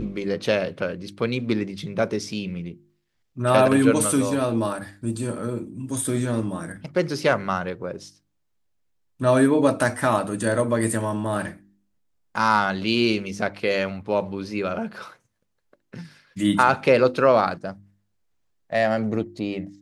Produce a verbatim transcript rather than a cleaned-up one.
cioè, cioè disponibile, dici in date simili, cioè No, tra voglio un posto vicino al giorno mare. vicino- eh, un posto vicino al mare. e penso sia a mare questo. No, voglio proprio attaccato, cioè roba che siamo a mare. Ah, lì mi sa che è un po' abusiva la cosa. Ah, Dici? ok, l'ho trovata. Eh, ma è bruttino.